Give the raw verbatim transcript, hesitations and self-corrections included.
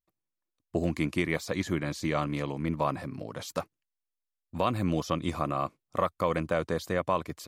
Puhunkin kirjassa isyyden sijaan mieluummin vanhemmuudesta. Vanhemmuus on ihanaa, rakkauden täyteistä ja palkitsevaa.